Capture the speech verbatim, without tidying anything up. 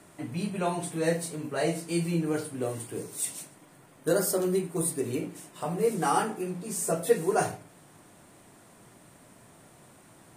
and B belongs to H implies A B inverse belongs to H. जरा समझने की कोशिश करिए, हमने नॉन एम्प्टी सबसेट बोला है,